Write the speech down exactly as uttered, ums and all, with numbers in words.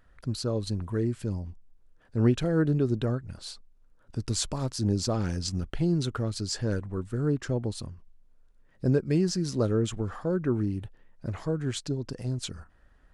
themselves in gray film, and retired into the darkness, that the spots in his eyes and the pains across his head were very troublesome, and that Maisie's letters were hard to read and harder still to answer.